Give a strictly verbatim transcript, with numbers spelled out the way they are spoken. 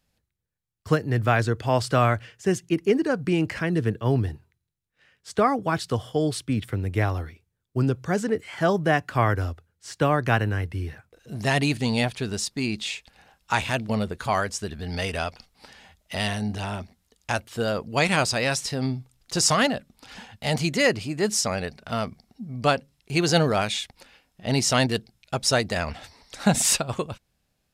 Clinton advisor Paul Starr says it ended up being kind of an omen. Starr watched the whole speech from the gallery. When the president held that card up, Starr got an idea. That evening after the speech, I had one of the cards that had been made up. And uh, at the White House, I asked him to sign it. And he did. He did sign it. Uh, but he was in a rush, and he signed it upside down. So